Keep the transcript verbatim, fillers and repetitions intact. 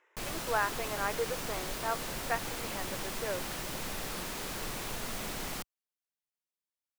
He was laughing, and I did the same without suspecting the end of the joke.